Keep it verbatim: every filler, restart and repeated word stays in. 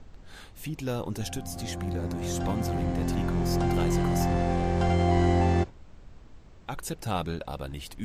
Fiedler unterstützt die Spieler durch Sponsoring der Trikots und Reisekosten. Akzeptabel, aber nicht